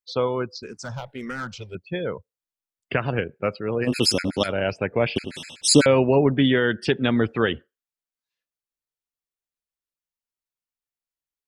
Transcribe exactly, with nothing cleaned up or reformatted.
So it's it's a happy marriage of the two. Got it. That's really interesting. I'm glad I asked that question. So what would be your tip number three?